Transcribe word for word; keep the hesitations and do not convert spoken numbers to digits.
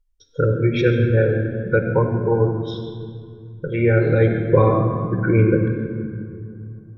So we shall have that what holds real light bar between them.